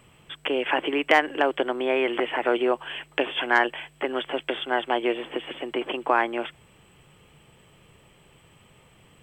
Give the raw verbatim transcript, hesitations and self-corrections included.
que facilitan la autonomía y el desarrollo personal de nuestras personas mayores de sesenta y cinco años.